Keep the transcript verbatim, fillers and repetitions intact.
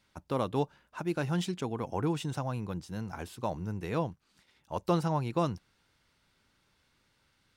맞더라도 합의가 현실적으로 어려우신 상황인 건지는 알 수가 없는데요. 어떤 상황이건